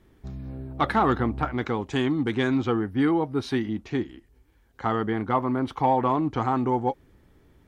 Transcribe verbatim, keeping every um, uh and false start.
A CARICOM technical team begins a review of the C E T. Caribbean governments called on to hand over